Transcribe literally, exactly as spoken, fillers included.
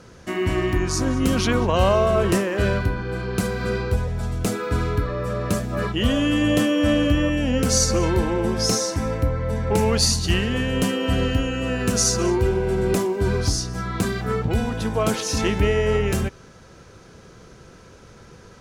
Жизнь желаем Иисус, пусть Иисус, путь ваш семейный.